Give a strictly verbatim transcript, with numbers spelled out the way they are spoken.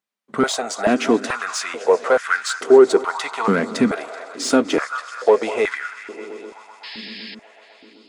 A person's natural tendency or preference towards a particular activity, subject, or behavior.